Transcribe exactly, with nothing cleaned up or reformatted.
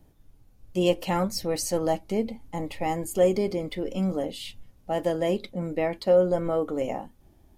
The accounts were selected and translated into English by the late Umberto Lamoglia.